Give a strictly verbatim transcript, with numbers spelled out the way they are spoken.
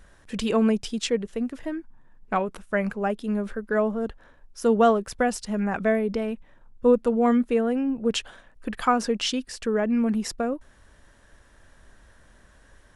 Should he only teach her to think of him? Not with the frank liking of her girlhood, so well expressed to him that very day, but with the warm feeling which could cause her cheeks to redden when he spoke?